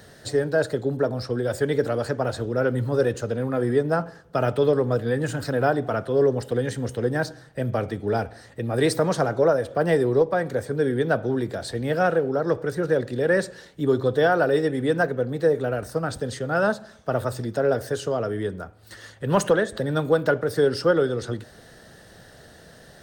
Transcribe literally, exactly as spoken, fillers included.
Presidenta es que cumpla con su obligación y que trabaje para asegurar el mismo derecho a tener una vivienda para todos los madrileños en general y para todos los mostoleños y mostoleñas en particular. En Madrid estamos a la cola de España y de Europa en creación de vivienda pública. Se niega a regular los precios de alquileres y boicotea la ley de vivienda que permite declarar zonas tensionadas para facilitar el acceso a la vivienda. En Móstoles, teniendo en cuenta el precio del suelo y de los alquileres,